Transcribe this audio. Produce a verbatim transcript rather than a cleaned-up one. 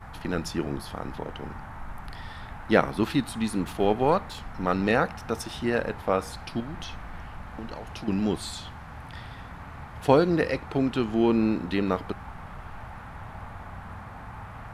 Finanzierungsverantwortung. Ja, soviel zu diesem Vorwort. Man merkt, dass sich hier etwas tut und auch tun muss. Folgende Eckpunkte wurden demnach